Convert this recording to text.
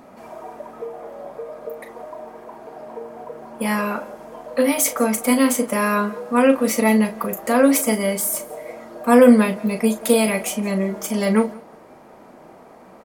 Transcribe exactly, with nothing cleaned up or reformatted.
ja üheskoos täna seda valgusrännakut alustades palun ma, et me kõik keeraksime nüüd selle nupu